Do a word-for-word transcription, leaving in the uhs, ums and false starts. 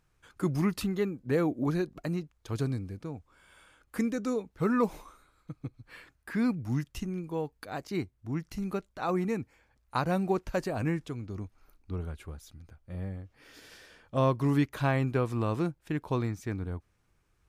그 물을 튄 게 내 옷에 많이 젖었는데도 근데도 별로 그 물 튄 거까지 물 튄 거 따위는 아랑곳하지 않을 정도로 노래가 좋았습니다. 예. A Groovy Kind of Love, 필 콜린스의 노래였고